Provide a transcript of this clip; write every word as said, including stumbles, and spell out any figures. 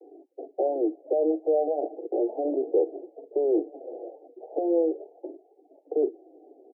and thirty-four one hundred two, four, six,